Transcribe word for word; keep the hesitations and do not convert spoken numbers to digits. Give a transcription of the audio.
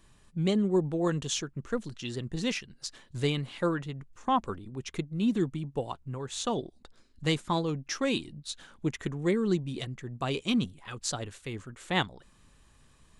Men were born to certain privileges and positions. They inherited property which could neither be bought nor sold. They followed trades which could rarely be entered by any outside a favored family.